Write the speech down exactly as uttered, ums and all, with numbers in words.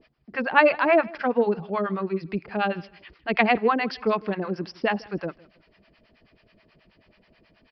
because I, I have trouble with horror movies because, like, I had one ex-girlfriend that was obsessed with them.